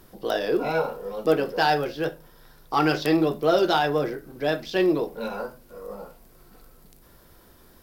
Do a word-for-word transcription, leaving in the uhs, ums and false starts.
plough, ah, right. But if they was uh, on a single plough, they was driven single. Ah, right.